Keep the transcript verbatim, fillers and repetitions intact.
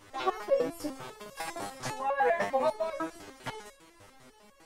What happens to water?